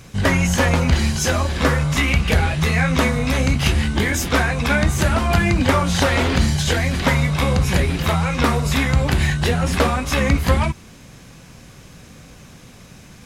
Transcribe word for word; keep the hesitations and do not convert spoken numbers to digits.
So pretty, goddamn unique. You spank my soul, ain't no shame. Strange people's hate follows you, just wanting from